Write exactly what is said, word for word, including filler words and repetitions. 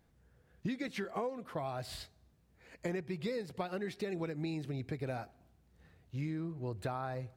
You get your own cross, and it begins by understanding what it means when you pick it up. You will die